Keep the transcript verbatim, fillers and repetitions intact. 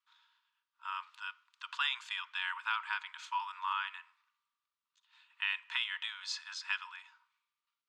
um, the, the playing field there without having to fall in line and, and pay your dues as heavily.